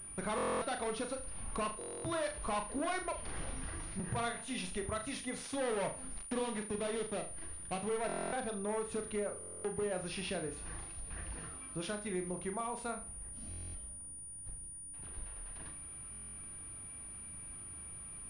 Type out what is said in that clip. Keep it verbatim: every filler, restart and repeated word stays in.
Так, он сейчас... Какой... Какой... Практически, практически в соло Стронгест удается отвоевать Кафин, но все-таки ОБ защищались. Зашатили Милки Мауса.